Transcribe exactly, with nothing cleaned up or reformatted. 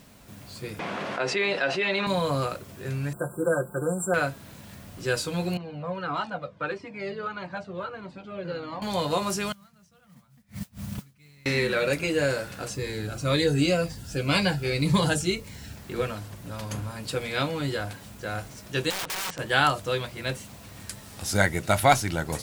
Sí. Así, así venimos en esta gira de experiencia. Ya somos como más una banda. Parece que ellos van a dejar su banda y nosotros ya nos vamos, vamos a hacer una banda sola nomás. Porque la verdad que ya hace, hace varios días, semanas que venimos así. Y bueno, nos, nos enchomigamos y ya, ya, ya tenemos todo ensayado, todo, imagínate. O sea que está fácil la cosa.